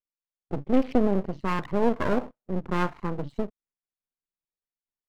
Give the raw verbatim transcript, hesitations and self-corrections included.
De plysje nimt de saak hoge op en praat fan besyk.